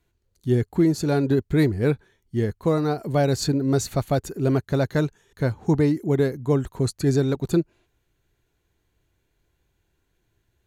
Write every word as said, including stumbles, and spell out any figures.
የኩዊንስላንድ ፕሪሚየር የኮሮና ቫይረስን መስፋፋት ለመከላከል ከሁቤይ ወደ ጎልድ ኮስት የዘለቁትን